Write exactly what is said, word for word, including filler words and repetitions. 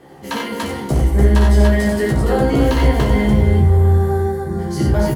J'ai pas